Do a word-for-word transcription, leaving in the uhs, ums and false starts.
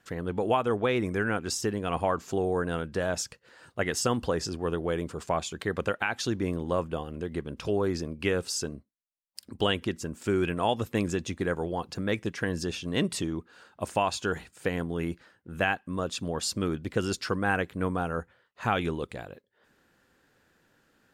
family. But while they're waiting, they're not just sitting on a hard floor and on a desk, like at some places where they're waiting for foster care, but they're actually being loved on. They're given toys and gifts and blankets and food and all the things that you could ever want to make the transition into a foster family that much more smooth, because it's traumatic no matter how you look at it.